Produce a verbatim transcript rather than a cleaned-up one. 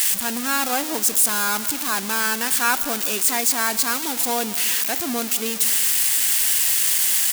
สองพันห้าร้อยหกสิบสามที่ผ่านมานะคะพลเอกชัยชาญช้างมงคลรัฐมนตรี